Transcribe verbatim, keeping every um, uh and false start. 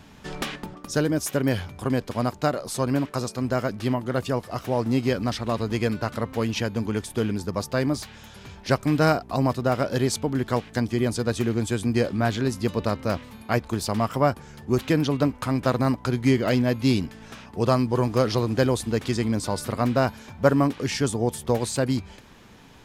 Сәлеметсіздер ме, құрметті қонақтар, сонымен Қазақстандағы демографиялық ахуал неге нашарлады деген тақырып бойынша дөңгелек үстелімізді бастаймыз. Жақында Алматыдағы республикалық конференцияда сөйлеген сөзінде мәжіліс депутаты Айткүл Самақова өткен жылдың қаңтарынан қыркүйек айына дейін, одан бұрынғы жылдың дәл осындай кезеңімен салыстырғанда бір мың үш жүз отыз тоғыз сәби